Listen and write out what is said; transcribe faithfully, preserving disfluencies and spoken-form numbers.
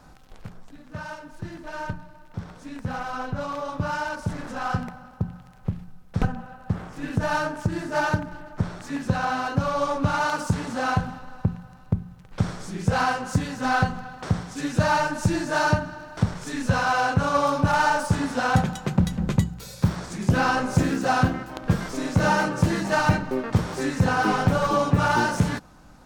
Suzanne, Suzanne, Suzanne, oh ma Suzanne. Suzanne, Suzanne, Suzanne, oh ma Suzanne. Suzanne, Suzanne, Suzanne, Suzanne, Suzanne, oh ma Suzanne. Suzanne, Suzanne, Suzanne, Suzanne, Suzanne, oh ma Suzanne.